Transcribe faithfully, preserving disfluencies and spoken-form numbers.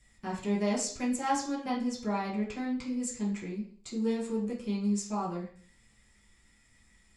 After this, Prince Asmund and his bride returned to his country to live with the king his father.